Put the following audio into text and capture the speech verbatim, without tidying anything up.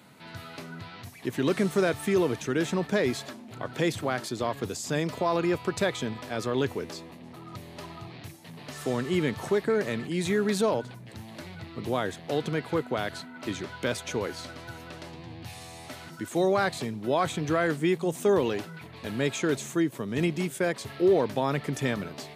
If you're looking for that feel of a traditional paste, our paste waxes offer the same quality of protection as our liquids. For an even quicker and easier result, Meguiar's Ultimate Quick Wax is your best choice. Before waxing, wash and dry your vehicle thoroughly and make sure it's free from any defects or bonded contaminants.